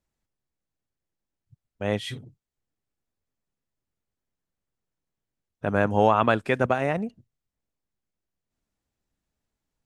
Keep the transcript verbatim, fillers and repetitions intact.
ماشي. تمام، هو عمل كده بقى يعني.